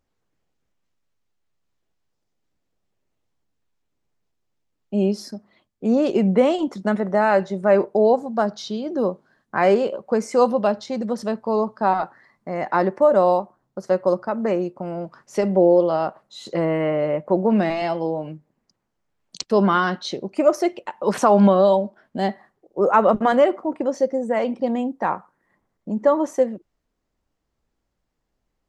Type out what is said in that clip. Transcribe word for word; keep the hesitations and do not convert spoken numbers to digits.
Isso. E e dentro, na verdade, vai o ovo batido, aí com esse ovo batido você vai colocar, eh, alho poró, você vai colocar bacon, cebola, ch eh, cogumelo, tomate, o que você que o salmão, né, o a a maneira com que você quiser incrementar. Então você